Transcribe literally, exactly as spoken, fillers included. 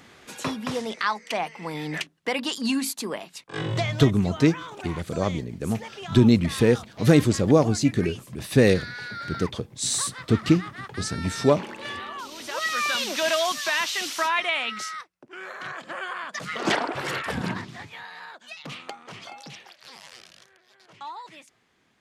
T V in the outback, Wayne. Better get used to it. Augmenter, et il va falloir bien évidemment donner du fer. Enfin, il faut savoir aussi que le, le fer peut être stocké au sein du foie.